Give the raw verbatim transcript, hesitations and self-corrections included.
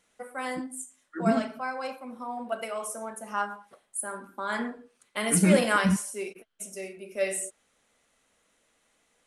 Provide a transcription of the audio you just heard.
friends who are like far away from home, but they also want to have some fun. And it's really nice to, to do because